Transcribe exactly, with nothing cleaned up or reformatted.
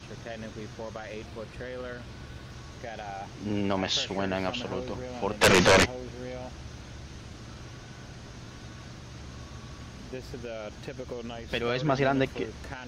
Technically four by eight foot trailer. Got a no me suena en absoluto. Por territorio. Pero es más grande que